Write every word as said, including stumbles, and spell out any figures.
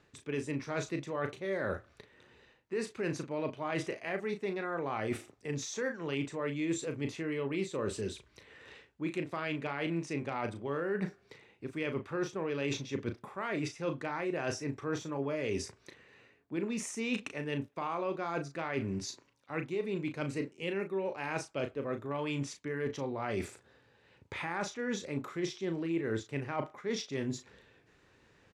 but is entrusted to our care. This principle applies to everything in our life and certainly to our use of material resources. We can find guidance in God's Word. If we have a personal relationship with Christ, He'll guide us in personal ways. When we seek and then follow God's guidance, our giving becomes an integral aspect of our growing spiritual life. Pastors and Christian leaders can help Christians